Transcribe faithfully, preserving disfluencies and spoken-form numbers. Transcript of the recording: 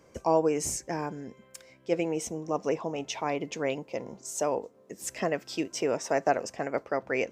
always um, giving me some lovely homemade chai to drink, and so it's kind of cute too. So I thought it was kind of appropriate